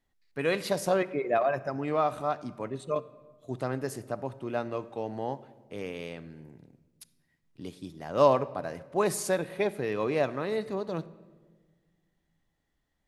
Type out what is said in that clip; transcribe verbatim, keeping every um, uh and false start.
Pero él ya sabe que la vara está muy baja y por eso justamente se está postulando como eh, legislador para después ser jefe de gobierno. Y en este momento no,